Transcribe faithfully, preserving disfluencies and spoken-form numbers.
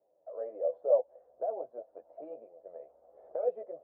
radio. So that was just fatiguing to me. Now, as you can